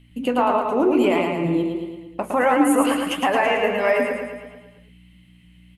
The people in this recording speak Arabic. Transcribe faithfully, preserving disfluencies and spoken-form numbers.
كده على طول يعني. فرنسا كالعادة دلوقتي.